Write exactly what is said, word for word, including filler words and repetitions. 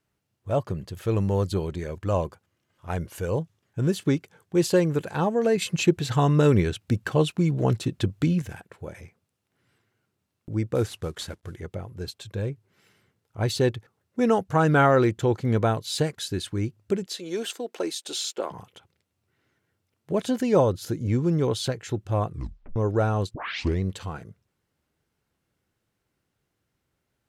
Welcome to Phil and Maud's audio blog. I'm Phil, and this week we're saying that our relationship is harmonious because we want it to be that way. We both spoke separately about this today. I said, we're not primarily talking about sex this week, but it's a useful place to start. What are the odds that you and your sexual partner are aroused at the same time?